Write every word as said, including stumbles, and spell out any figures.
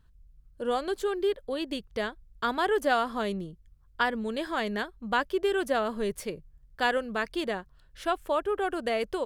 রণচণ্ডীর ওই দিকটা আমারও যাওয়া হয়নি, আর মনে হয় না বাকিদেরও যাওয়া হয়েছে, কারণ বাকিরা সব ফটো টটো দেয় তো।